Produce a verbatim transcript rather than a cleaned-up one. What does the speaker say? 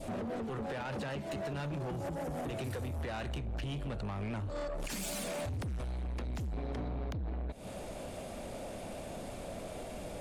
और प्यार चाहे कितना भी हो, लेकिन कभी प्यार की भीख मत मांगना।